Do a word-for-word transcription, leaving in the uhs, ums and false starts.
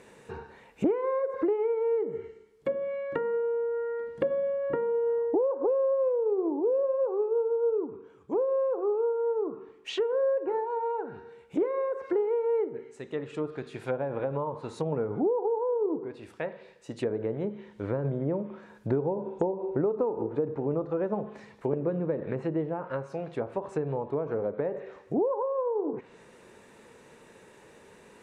Yes, please. Woohoo, woohoo, woohoo, sugar. Yes, please. C'est quelque chose que tu ferais vraiment, ce son le wouhou que tu ferais si tu avais gagné vingt millions d'euros au loto, ou peut-être pour une autre raison, pour une bonne nouvelle. Mais c'est déjà un son que tu as forcément, toi, je le répète, wouhou.